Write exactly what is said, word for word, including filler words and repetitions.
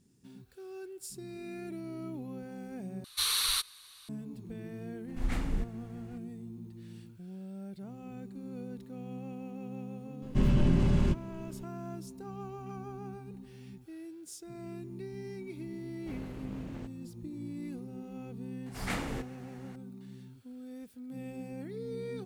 Consider well and bear in mind what our good God has done in sending His beloved Son with Mary.